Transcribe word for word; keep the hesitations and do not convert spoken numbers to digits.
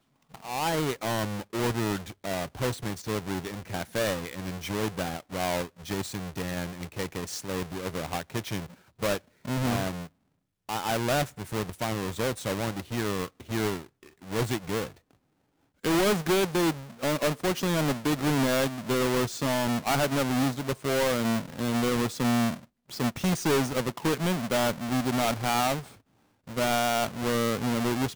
I um, ordered uh, Postmates delivery of In Cafe and enjoyed that while Jason, Dan, and K K slaved over at Hot Kitchen. But mm-hmm. um, I, I left before the final results, so I wanted to hear, hear was it good? It was good. They, uh, unfortunately, on the Big Green Egg, there was some, I had never used it before, and, and there were some some pieces of equipment that we did not have that were, you know, you're